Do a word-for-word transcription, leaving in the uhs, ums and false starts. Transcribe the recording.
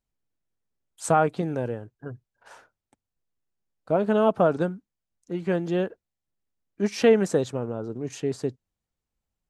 Sakinler yani. Hı. Kanka ne yapardım? İlk önce üç şey mi seçmem lazım? Üç şey seç.